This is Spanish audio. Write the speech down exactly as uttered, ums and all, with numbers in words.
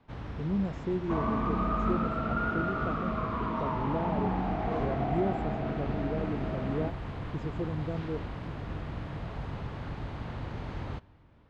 en una serie de composiciones absolutamente espectaculares, grandiosas en cantidad y en calidad, que se fueron dando